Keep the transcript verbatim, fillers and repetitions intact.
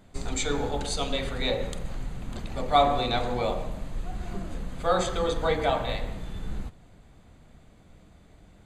I'm sure we'll hope to someday forget, but probably never will. First, there was breakout day.